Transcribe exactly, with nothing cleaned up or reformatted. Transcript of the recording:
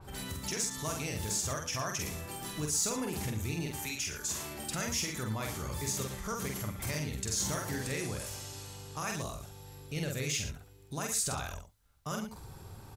Just plug in to start charging. With so many convenient features, Timeshaker Micro is the perfect companion to start your day with. I love innovation, lifestyle, un-